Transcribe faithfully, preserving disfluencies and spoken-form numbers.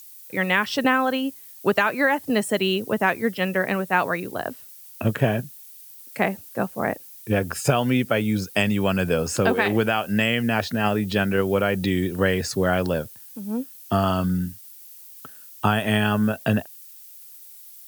your nationality, without your ethnicity, without your gender, and without where you live. Okay. Okay, go for it. Yeah, tell me if I use any one of those. So okay. without name, nationality, gender, what I do, race, where I live. Mm-hmm. Um, I am an